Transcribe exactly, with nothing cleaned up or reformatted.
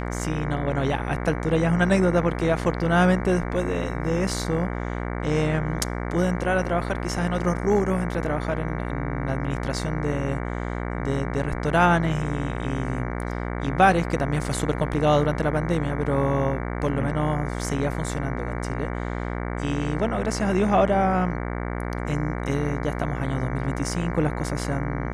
Sí, no, bueno, ya a esta altura ya es una anécdota porque afortunadamente después de, de eso eh, pude entrar a trabajar quizás en otros rubros, entré a trabajar en, en la administración de, de, de restaurantes y, y, y bares, que también fue súper complicado durante la pandemia, pero por lo menos seguía funcionando acá en Chile. Y bueno, gracias a Dios ahora en, eh, ya estamos año dos mil veinticinco, las cosas se han